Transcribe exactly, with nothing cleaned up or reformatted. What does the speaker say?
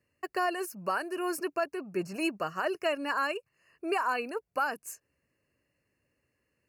کالس بند روزنہٕ پتہٕ بجلی بحال کرنہٕ آیہ مےٚ آیہ نہٕ پژھ۔